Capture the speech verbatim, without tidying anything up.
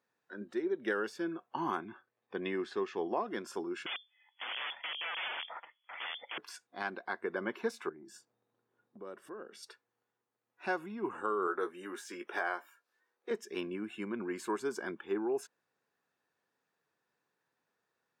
And David Garrison on the new social login solution and academic histories. But first, have you heard of U C Path? It's a new human resources and payroll